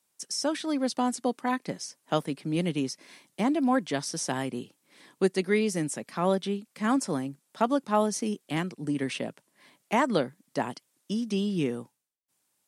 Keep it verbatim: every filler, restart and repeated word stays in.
socially responsible practice, healthy communities, and a more just society. With degrees in psychology, counseling, public policy, and leadership. Adler dot e d u